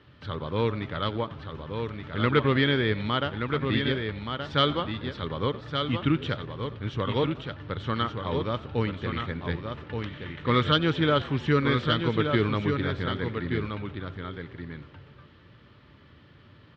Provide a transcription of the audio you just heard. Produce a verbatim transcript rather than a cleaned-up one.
Salvador, Nicaragua, Salvador, Nicaragua. El nombre proviene de Mara, el nombre proviene de Mara, Salva, Villa, Salvador, Salva, y Trucha, Salvador, en su argot, trucha, persona su argot, audaz o inteligente. Audaz o inteligente. Con los años y las fusiones se han convertido en una multinacional del crimen.